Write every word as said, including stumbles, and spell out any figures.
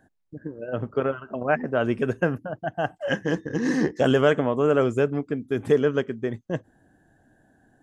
الكرة رقم واحد بعد كده. خلي بالك الموضوع ده لو زاد ممكن تقلب لك الدنيا.